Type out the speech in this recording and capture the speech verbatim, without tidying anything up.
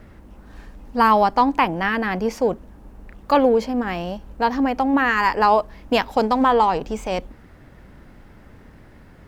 เราอะต้องแต่งหน้านานที่สุดก็รู้ใช่ไหมแล้วทำไมต้องมาล่ะแล้วเนี่ยคนต้องมารออยู่ที่เซต